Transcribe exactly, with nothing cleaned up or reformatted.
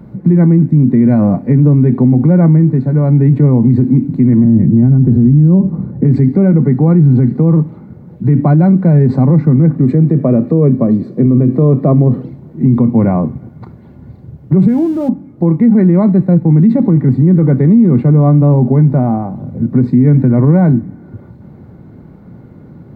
plenamente integrada, en donde, como claramente ya lo han dicho mis, mis, quienes me, me han antecedido, el sector agropecuario es un sector de palanca de desarrollo no excluyente para todo el país, en donde todos estamos incorporados. Lo segundo, ¿por qué es relevante esta Expo Melilla? Por el crecimiento que ha tenido, ya lo han dado cuenta el presidente de la Rural.